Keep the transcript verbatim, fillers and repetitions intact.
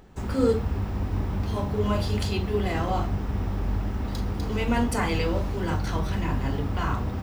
คือพอกูมาคิดๆดูแล้วอ่ะกูไม่มั่นใจเลยว่ากูรักเขาขนาดนั้นหรือเปล่า